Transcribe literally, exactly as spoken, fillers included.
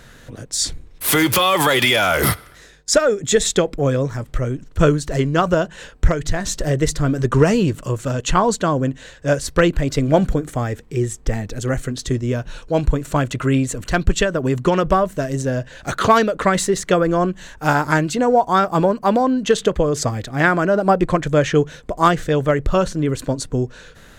Let's. Fubar Radio. So, Just Stop Oil have proposed another protest, uh, this time at the grave of uh, Charles Darwin, uh, spray painting one point five is dead, as a reference to the uh, one point five degrees of temperature that we've gone above. That is a, a climate crisis going on. Uh, and you know what? I, I'm on I'm on Just Stop Oil's side. I am. I know that might be controversial, but I feel very personally responsible